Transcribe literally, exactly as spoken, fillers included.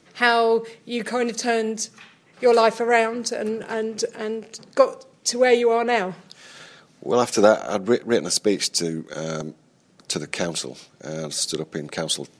how you kind of turned your life around and, and, and got to where you are now. Well, after that, I'd written a speech to um, to the council. Uh, I stood up in council